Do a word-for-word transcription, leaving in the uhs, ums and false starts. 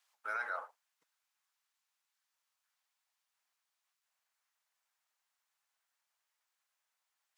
Bem legal.